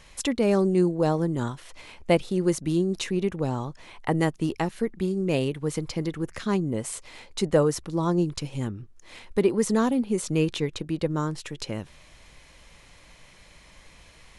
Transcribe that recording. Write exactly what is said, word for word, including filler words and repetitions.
Mister Dale knew well enough that he was being treated well and that the effort being made was intended with kindness to those belonging to him, but it was not in his nature to be demonstrative.